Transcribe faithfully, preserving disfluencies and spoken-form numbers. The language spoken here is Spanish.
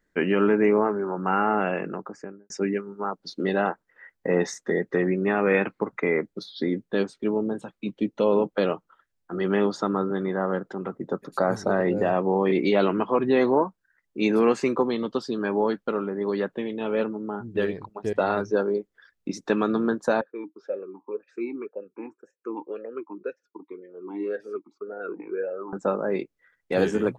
Yo le digo a mi mamá en ocasiones, oye mamá, pues mira, este, te vine a ver porque pues sí, te escribo un mensajito y todo, pero a mí me gusta más venir a verte un ratito a tu Sí, de casa y verdad. ya voy, y a lo mejor llego y duro cinco minutos y me voy, pero le digo, ya te vine a ver mamá, ya vi Bien, cómo qué estás, bien. ya vi, y si te mando un mensaje, pues a lo mejor sí me contestas y tú, o no me contestas, porque mi mamá ya es una persona de edad avanzada y, y a veces le Sí.